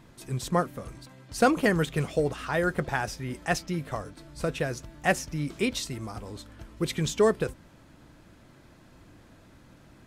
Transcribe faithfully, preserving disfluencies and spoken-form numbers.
in smartphones. Some cameras can hold higher capacity S D cards, such as S D H C models, which can store up to